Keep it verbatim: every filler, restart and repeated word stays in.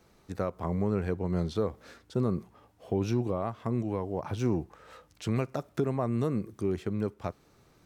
다 방문을 해보면서 저는 호주가 한국하고 아주 정말 딱 들어맞는 그 협력 파